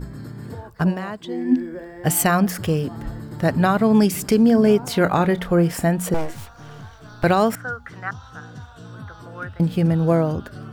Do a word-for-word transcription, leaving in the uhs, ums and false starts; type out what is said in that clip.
Imagine a soundscape that not only stimulates your auditory senses, but also connects us with the more than human world.